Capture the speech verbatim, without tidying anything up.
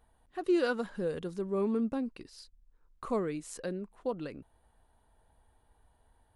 Have you ever heard of the Roman bancus, Corys and Quadling?